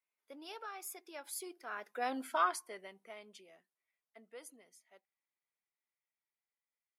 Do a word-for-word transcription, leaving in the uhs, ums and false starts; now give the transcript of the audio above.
The nearby city of Suta had grown faster than Tangier, and business had